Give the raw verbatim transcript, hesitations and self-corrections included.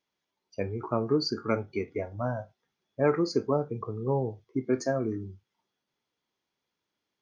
ฉันมีความรู้สึกรังเกียจอย่างมากและรู้สึกว่าเป็นคนโง่ที่พระเจ้าลืม